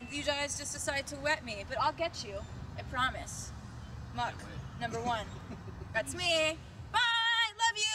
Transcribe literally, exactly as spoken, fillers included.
You guys just decide to wet me, but I'll get you. I promise. Muck, number one. That's me.